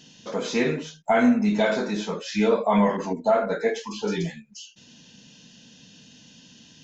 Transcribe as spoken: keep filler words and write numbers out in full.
Els pacients han indicat satisfacció amb el resultat d'aquests procediments.